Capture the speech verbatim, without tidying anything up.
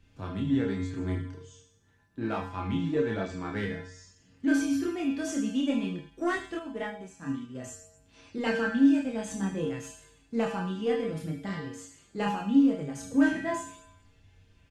Familia de instrumentos. La familia de las maderas. Los instrumentos se dividen en cuatro grandes familias. La familia de las maderas, la familia de los metales, la familia de las cuerdas